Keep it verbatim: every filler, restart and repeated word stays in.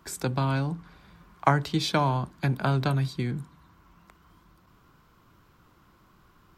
Stabile, R T Shaw and Al Donahue.